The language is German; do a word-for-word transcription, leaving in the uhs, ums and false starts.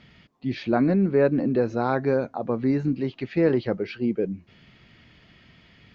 Die Schlangen werden in der Sage aber wesentlich gefährlicher beschrieben.